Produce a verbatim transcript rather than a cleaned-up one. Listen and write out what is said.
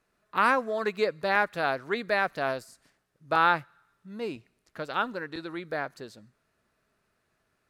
I want to get baptized, rebaptized by me, because I'm going to do the rebaptism.